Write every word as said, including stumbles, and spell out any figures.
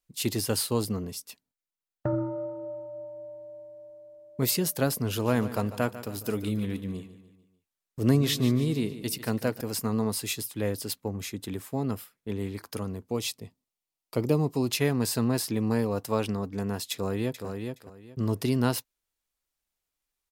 через осознанность. Мы все страстно желаем контактов с другими людьми. В нынешнем мире эти контакты в основном осуществляются с помощью телефонов или электронной почты. Когда мы получаем эс эм эс или мейл от важного для нас человека, человека внутри нас